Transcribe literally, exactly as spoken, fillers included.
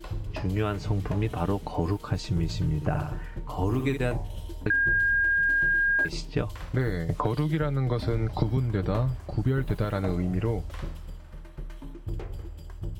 중요한 성품이 바로 거룩하심이십니다. 거룩에 대한 계시죠? 네, 거룩이라는 것은 구분되다, 구별되다라는 의미로